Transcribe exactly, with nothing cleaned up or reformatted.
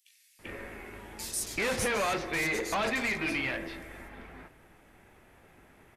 इस वास्ते अज भी दुनिया च